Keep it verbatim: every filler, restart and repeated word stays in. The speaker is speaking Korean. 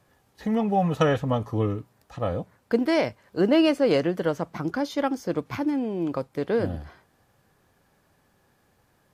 생명보험사에서만 그걸 팔아요? 근데 은행에서 예를 들어서 방카슈랑스로 파는 것들은 네.